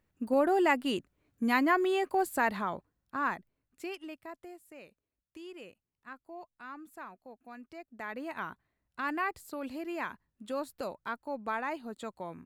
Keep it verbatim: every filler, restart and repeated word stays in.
ᱜᱚᱲᱚ ᱞᱟᱹᱜᱤᱫ ᱧᱟᱧᱟᱢᱤᱭᱟᱹ ᱠᱚ ᱥᱟᱨᱦᱟᱣ ᱟᱨ ᱪᱮᱫ ᱞᱮᱠᱟᱛᱮ ᱥᱮ ᱛᱤᱨᱮ ᱟᱠᱚ ᱟᱢ ᱥᱟᱣ ᱠᱚ ᱠᱚᱱᱴᱮᱠᱴ ᱫᱟᱲᱮᱭᱟᱜᱼᱟ, ᱟᱱᱟᱴ ᱥᱚᱞᱦᱮ ᱨᱮᱭᱟᱜ ᱡᱚᱥ ᱫᱚ ᱟᱠᱚ ᱵᱟᱰᱟᱭ ᱦᱚᱪᱚ ᱠᱚᱢ ᱾